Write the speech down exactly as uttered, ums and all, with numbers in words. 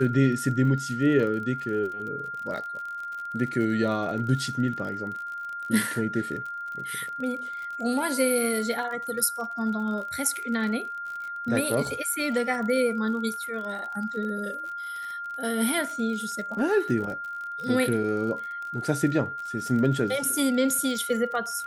dé- c'est démotivé euh, dès que euh, voilà quoi. Dès qu'il y a deux cheat meals par exemple qui, qui ont été faits. Donc, euh, Oui. Bon, moi, j'ai, j'ai arrêté le sport pendant presque une année, mais j'ai d'accord. essayé de garder ma nourriture euh, un peu euh, healthy, je sais pas. Ah, c'est vrai. Donc, Oui, euh, donc ça c'est bien, c'est c'est une bonne chose. même si, même si je faisais pas de,